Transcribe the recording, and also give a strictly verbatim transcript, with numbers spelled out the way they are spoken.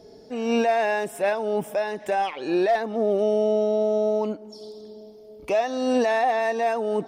كلا سوف تعلمون كلا لو